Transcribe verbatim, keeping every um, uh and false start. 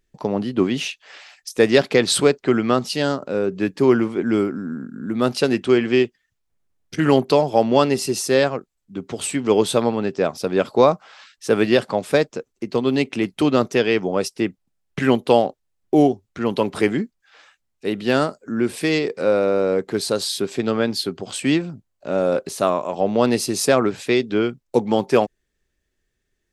comme on dit, dovish, c'est-à-dire qu'elle souhaite que le maintien, euh, des taux élevés, le, le maintien des taux élevés plus longtemps rend moins nécessaire de poursuivre le resserrement monétaire. Ça veut dire quoi ? Ça veut dire qu'en fait, étant donné que les taux d'intérêt vont rester plus longtemps hauts, plus longtemps que prévu, eh bien, le fait euh, que ça, ce phénomène se poursuive, euh, ça rend moins nécessaire le fait d'augmenter en